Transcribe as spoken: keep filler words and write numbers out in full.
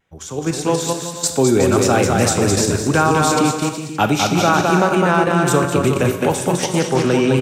Souvislost spojuje navzájem nesouvislé události a vyšívá imaginární vzorky bitev poslušně podle jejich